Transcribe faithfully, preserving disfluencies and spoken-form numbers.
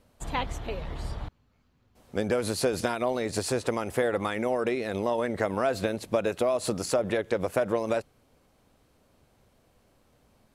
Taxpayers. Mendoza says not only is the system unfair to minority and low-income residents, but it's also the subject of a federal investigation.